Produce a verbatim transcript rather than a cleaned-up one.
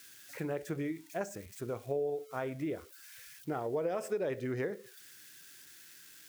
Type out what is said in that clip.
connect to the essay, to the whole idea. Now, what else did I do here?